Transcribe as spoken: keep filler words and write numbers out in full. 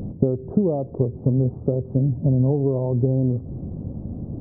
There are two outputs from this section and an overall gain